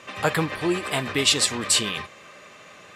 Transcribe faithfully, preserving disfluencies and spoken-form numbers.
A complete ambitious routine.